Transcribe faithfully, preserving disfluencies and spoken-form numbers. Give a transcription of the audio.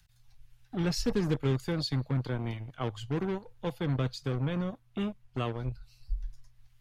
Las sedes de producción se encuentran en Augsburgo, Offenbach del Meno y Plauen.